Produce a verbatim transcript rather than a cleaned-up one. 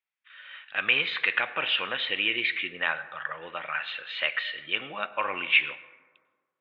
A més, que cap persona seria discriminada per raó de raça, sexe, llengua o religió.